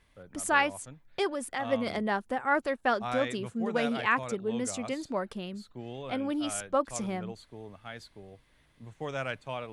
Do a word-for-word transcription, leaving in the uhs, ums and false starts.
but Besides, not very it was evident um, enough that Arthur felt guilty I, from the way that, he I acted when Logos Mister Dinsmore came, school, and, and when he uh, spoke to him. Middle school and high school. Before that, I taught at